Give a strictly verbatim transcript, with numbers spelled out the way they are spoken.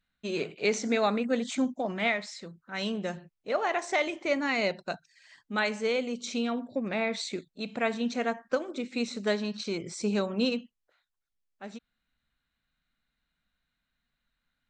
E esse meu amigo, ele tinha um comércio ainda. Eu era C L T na época, mas ele tinha um comércio e para a gente era tão difícil da gente se reunir. A gente